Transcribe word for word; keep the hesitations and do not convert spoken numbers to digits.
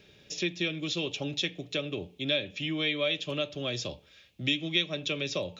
스트리트 연구소 정책국장도 이날 브이오에이와의 전화통화에서 미국의 관점에서